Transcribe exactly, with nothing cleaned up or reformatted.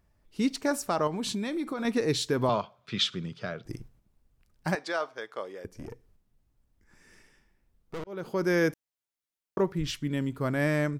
هیچ کس فراموش نمی‌کنه که اشتباه پیش بینی کردی. عجب حکایتیه. به قول خودت رو پیش بینی می‌کنه